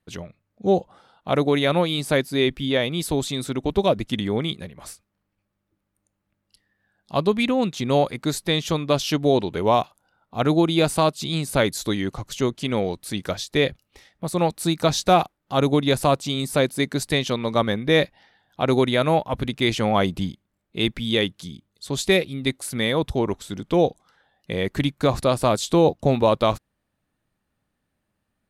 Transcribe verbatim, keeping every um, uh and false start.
ージョンをアルゴリアのインサイツ エーピーアイ に送信することができるようになります。Adobe Launch のエクステンションダッシュボードでは、アルゴリアサーチインサイツという拡張機能を追加して、まあ、その追加したアルゴリアサーチインサイツエクステンションの画面で、アルゴリアのアプリケーション アイディー、エーピーアイ キー、そしてインデックス名を登録すると、えー、クリックアフターサーチとコンバートアフター